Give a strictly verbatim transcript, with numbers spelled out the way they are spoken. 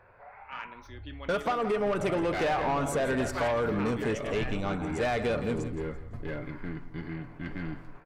The final game I want to take a look at on Saturday's card, Memphis taking on Gonzaga. Memphis. Yeah. Mm-hmm, mm-hmm, mm-hmm.